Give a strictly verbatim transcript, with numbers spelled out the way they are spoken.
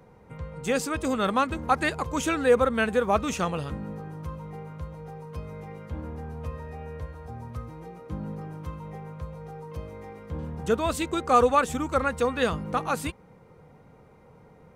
ਜਿਸ ਵਿੱਚ ਹੁਨਰਮੰਦ ਅਤੇ ਅਕੁਸ਼ਲ ਲੇਬਰ ਮੈਨੇਜਰ ਵਾਧੂ ਸ਼ਾਮਲ ਹਨ। ਜਦੋਂ ਅਸੀਂ ਕੋਈ ਕਾਰੋਬਾਰ ਸ਼ੁਰੂ ਕਰਨਾ ਚਾਹੁੰਦੇ ਹਾਂ ਤਾਂ ਅਸੀਂ